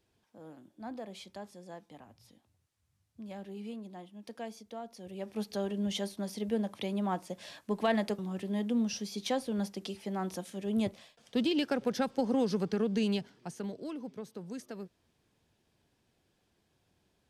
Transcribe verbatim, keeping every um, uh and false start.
надо рассчитаться за операцию. Я говорю, Евгений Геннадьевич, ну такая ситуация, я просто говорю, ну сейчас у нас ребенок в реанімації. Буквально так говорю, ну я думаю, що зараз у нас таких фінансів, говорю, нет. Тоді лікар почав погрожувати родині, а саму Ольгу просто виставив